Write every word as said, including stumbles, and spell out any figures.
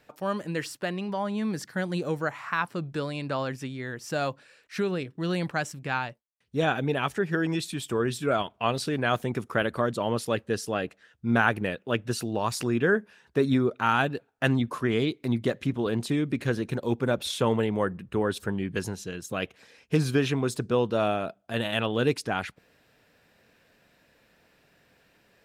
platform, and their spending volume is currently over half a billion dollars a year. So truly, really impressive guy. Yeah, I mean, after hearing these two stories, dude, I honestly now think of credit cards almost like this like magnet, like this loss leader that you add and you create and you get people into, because it can open up so many more doors for new businesses. Like his vision was to build a, an analytics dashboard